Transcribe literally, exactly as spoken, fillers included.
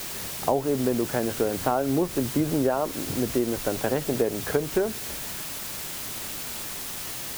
auch eben wenn du keine Steuern zahlen musst in diesem Jahr, mit denen es dann verrechnet werden könnte,